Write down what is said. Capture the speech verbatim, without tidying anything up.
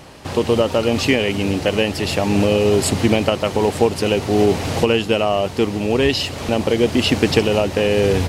Totodată avem și în Reghin intervenție și am suplimentat acolo forțele cu colegi de la Târgu Mureș. Ne-am pregătit și pe celelalte